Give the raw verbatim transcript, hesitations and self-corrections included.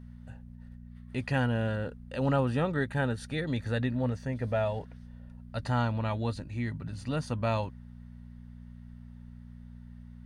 it kind of, when I was younger, it kind of scared me because I didn't want to think about a time when I wasn't here. But it's less about